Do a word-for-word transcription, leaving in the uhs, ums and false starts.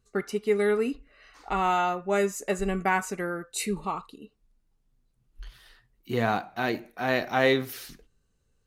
particularly, uh, was as an ambassador to hockey. Yeah, I, I, I've,